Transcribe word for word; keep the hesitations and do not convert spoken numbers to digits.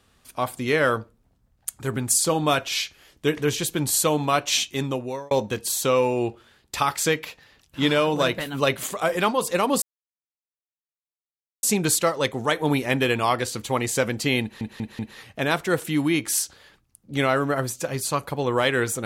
off the air, there've been so much, there, there's just been so much in the world that's so toxic, you know, like, like it almost, it almost seemed to start like right when we ended in August of twenty seventeen. And after a few weeks, you know, I remember I was, I saw a couple of writers and